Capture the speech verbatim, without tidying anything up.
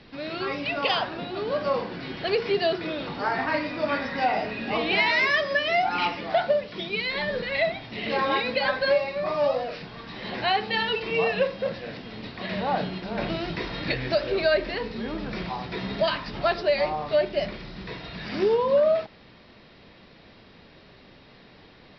Moves? You got moves? Let me see those moves. Alright, how you doing today? Okay. Yeah, Liz. Awesome. Yeah, Liz. You, like you got those moves. I know you. Good, good. So, can you go like this? Watch, watch Larry. Go like this. Woo!